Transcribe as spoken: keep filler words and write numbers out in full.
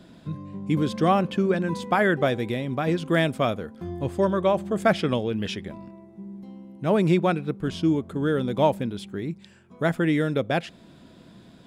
He was drawn to and inspired by the game by his grandfather, a former golf professional in Michigan. Knowing he wanted to pursue a career in the golf industry, Rafferty earned a bachelor's